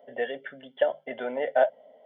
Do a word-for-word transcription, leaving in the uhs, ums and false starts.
des Républicains est donné à